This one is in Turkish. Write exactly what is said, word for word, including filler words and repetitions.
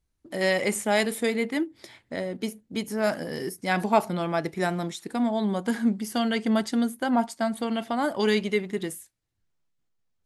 Ee, Esra'ya da söyledim. Ee, biz biz e, yani bu hafta normalde planlamıştık ama olmadı. Bir sonraki maçımızda maçtan sonra falan oraya gidebiliriz.